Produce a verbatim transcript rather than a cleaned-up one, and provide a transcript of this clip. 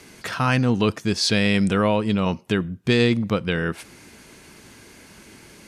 kind of look the same. They're all, you know, they're big, but they're